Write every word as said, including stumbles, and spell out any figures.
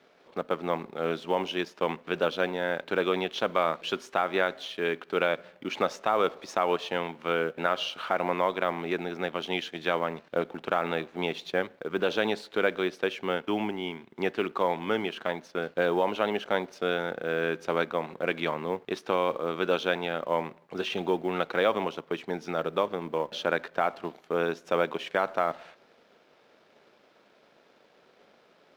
Na pewno z Łomży jest to wydarzenie, którego nie trzeba przedstawiać, które już na stałe wpisało się w nasz harmonogram jednych z najważniejszych działań kulturalnych w mieście. Wydarzenie, z którego jesteśmy dumni nie tylko my, mieszkańcy Łomży, ale mieszkańcy całego regionu. Jest to wydarzenie o zasięgu ogólnokrajowym, można powiedzieć międzynarodowym, bo szereg teatrów z całego świata